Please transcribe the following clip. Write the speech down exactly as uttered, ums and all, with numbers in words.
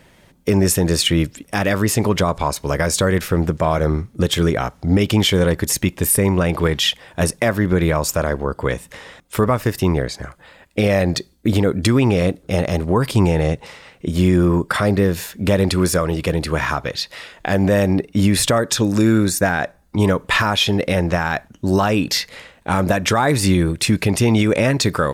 in this industry at every single job possible. Like I started from the bottom, literally up, making sure that I could speak the same language as everybody else that I work with for about fifteen years now. And, you know, doing it and, and working in it, you kind of get into a zone and you get into a habit. And then you start to lose that, you know, passion and that light um, that drives you to continue and to grow.